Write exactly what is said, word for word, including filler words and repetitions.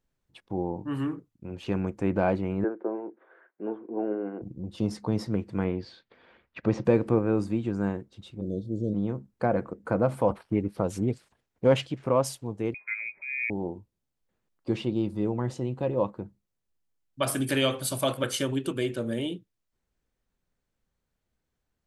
Tipo, Uhum. não tinha muita idade ainda, então não, não, não tinha esse conhecimento, mas depois você pega pra ver os vídeos, né, de antigamente do Juninho, cara, c- cada foto que ele fazia, eu acho que próximo dele, o- que eu cheguei a ver, o Marcelinho Carioca. Marcelinho Carioca, o pessoal fala que batia muito bem também.